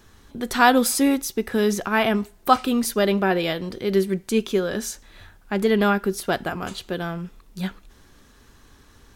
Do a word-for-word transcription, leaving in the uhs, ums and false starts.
The title suits because I am fucking sweating by the end. It is ridiculous. I didn't know I could sweat that much, but um, yeah.